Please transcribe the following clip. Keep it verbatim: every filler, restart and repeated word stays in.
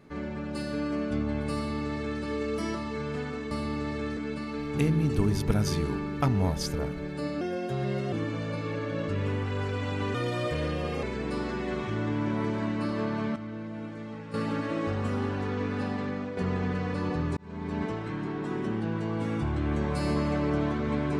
M dois Brasil, a mostra.